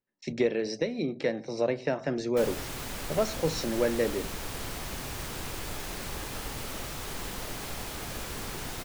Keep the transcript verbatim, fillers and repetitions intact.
Tgerrez dayen kan teẓrigt-a tamezwarut, ɣas xuṣṣen wallalen.